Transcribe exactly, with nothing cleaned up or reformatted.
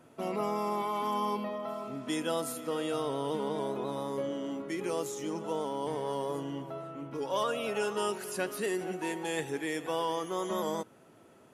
Anam biraz dayan, biraz yuban, bu ayrılık çətindir mehriban anam.